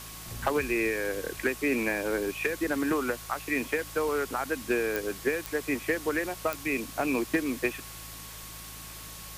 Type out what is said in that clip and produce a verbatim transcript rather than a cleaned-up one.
حوالي ثلاثين شاب، أنا من الأول عشرين شاب، تو العدد زاد ثلاثين شاب، ولينا طالبين أنه يتم